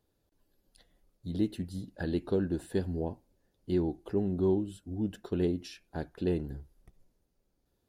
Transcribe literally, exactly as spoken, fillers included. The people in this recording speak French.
Il étudie à l'école de Fermoy et au Clongowes Wood College à Clane.